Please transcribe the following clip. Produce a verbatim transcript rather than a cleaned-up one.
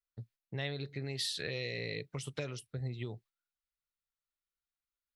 να είμαι ειλικρινής, ε, προς το τέλος του παιχνιδιού.